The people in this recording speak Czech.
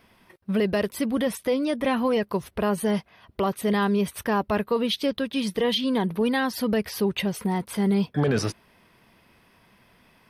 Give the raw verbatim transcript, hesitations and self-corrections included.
V Liberci bude stejně draho jako v Praze. Placená městská parkoviště totiž zdraží na dvojnásobek současné ceny.